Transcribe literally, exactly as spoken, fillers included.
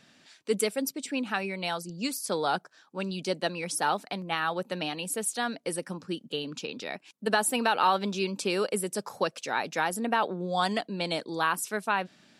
The difference between how your nails used to look when you did them yourself and now with the Mani system is a complete game changer. The best thing about Olive and June too is it's a quick dry. Dries in about one minute, lasts for five